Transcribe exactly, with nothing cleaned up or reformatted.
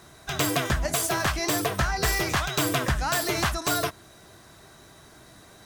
الساكن ببالي غالي تظل